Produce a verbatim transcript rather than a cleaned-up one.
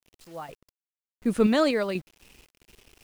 light, who familiarly